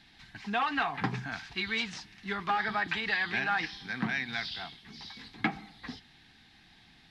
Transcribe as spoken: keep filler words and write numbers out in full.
No, no. Huh. He reads your Bhagavad Gita every then, night. Then why he locked up?